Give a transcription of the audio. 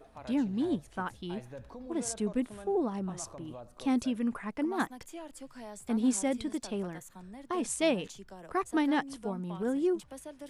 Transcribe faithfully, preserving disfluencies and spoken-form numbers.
Dear me, thought he, what a stupid fool I must be. Can't even crack a nut. And he said to the tailor, I say, crack my nuts for me, will you?